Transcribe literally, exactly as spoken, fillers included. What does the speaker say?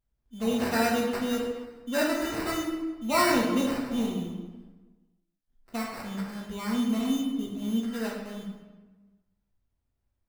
They started to Revolution Why This Pain? Capturing a blind man speaking incorrectly.